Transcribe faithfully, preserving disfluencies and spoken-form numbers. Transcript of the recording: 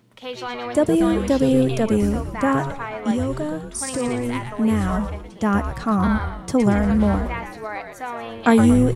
w w w dot yoga story now dot com to learn more. Are you